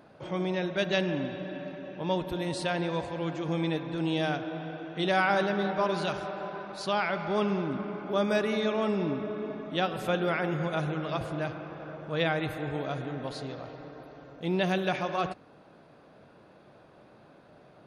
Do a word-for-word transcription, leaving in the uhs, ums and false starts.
من البدن وموت الإنسان وخروجه من الدنيا إلى عالم البرزخ صعب ومرير يغفل عنه أهل الغفلة ويعرفه أهل البصيرة. إنها اللحظات